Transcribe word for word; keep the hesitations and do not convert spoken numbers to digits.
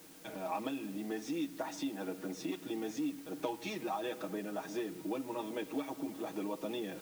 عمل لمزيد تحسين هذا التنسيق، لمزيد توطيد العلاقه بين الاحزاب والمنظمات وحكومه الوحده الوطنيه